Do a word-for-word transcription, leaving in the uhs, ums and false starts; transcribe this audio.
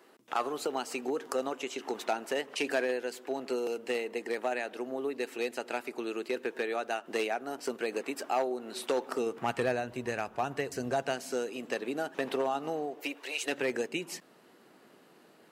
A vrut să mă asigur că în orice circunstanțe, cei care răspund de degrevarea drumului, de fluența traficului rutier pe perioada de iarnă, sunt pregătiți, au un stoc materiale antiderapante, sunt gata să intervină pentru a nu fi prinși nepregătiți.